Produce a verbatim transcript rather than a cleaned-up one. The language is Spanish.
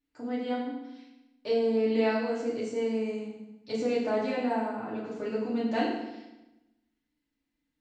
¿cómo diríamos? Eh, le hago ese, ese, ese detalle a, la, a lo que fue el documental.